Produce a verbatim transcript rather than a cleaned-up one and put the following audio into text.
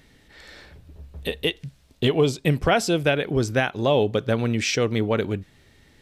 It, it, it was impressive that it was that low, but then when you showed me what it would